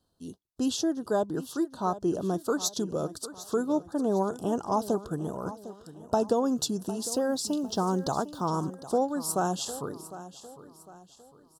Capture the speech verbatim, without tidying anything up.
Be sure to grab your free copy of my first two books, Frugalpreneur and Authorpreneur, by going to thesarahstjohn.com forward slash free.